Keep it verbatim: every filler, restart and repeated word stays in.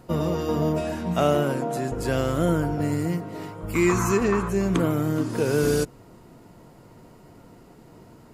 आज जाने की जिद ना कर।